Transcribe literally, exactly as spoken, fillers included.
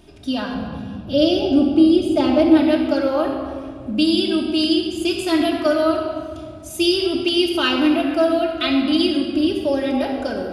किया। ए rupee seven hundred crore, B rupee six hundred crore, C rupee five hundred crore and D rupee four hundred crore.